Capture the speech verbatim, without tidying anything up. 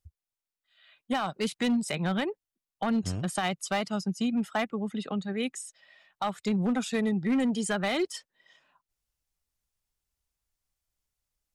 Ja, ich bin Sängerin und mhm. seit zweitausendsieben freiberuflich unterwegs auf den wunderschönen Bühnen dieser Welt.